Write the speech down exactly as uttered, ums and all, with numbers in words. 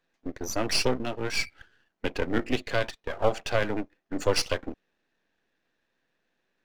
gesamtschuldnerisch mit der Möglichkeit der Aufteilung im Vollstreckungsrecht.